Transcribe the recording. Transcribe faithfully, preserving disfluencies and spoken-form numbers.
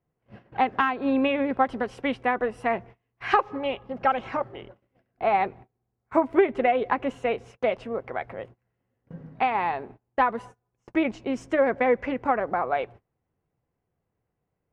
And I immediately reported to the speech therapist and said, help me, you've got to help me. And hopefully today I can say sketchbook correctly. And that was, speech is still a very pretty part of my life.